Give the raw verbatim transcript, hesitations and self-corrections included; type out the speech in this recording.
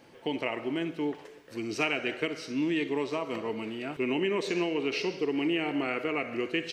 Contraargumentul: vânzarea de cărți nu e grozavă în România. În o mie nouă sute nouăzeci și opt, România mai avea la biblioteci